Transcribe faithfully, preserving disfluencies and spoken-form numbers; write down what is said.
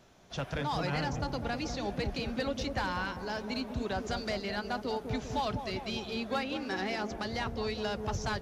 No, ed era stato bravissimo perché in velocità addirittura Zambelli era andato più forte di Higuaín e ha sbagliato il passaggio.